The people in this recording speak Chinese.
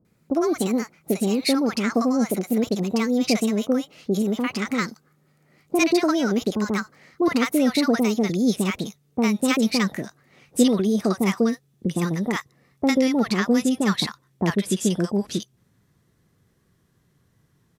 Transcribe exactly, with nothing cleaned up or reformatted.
不过目前呢，此前说木茶活活饿死的自媒体文章因涉嫌违规已经没法查看了。在这之后，也有媒体报道，木茶自幼生活在一个离异家庭，但家境尚可，继母离异后再婚，比较能干，但对木茶关心较少，导致其性格孤僻。